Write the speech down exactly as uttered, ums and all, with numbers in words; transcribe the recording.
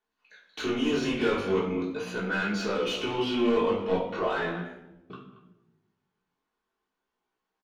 Turniersieger wurden Samantha Stosur und Bob Bryan.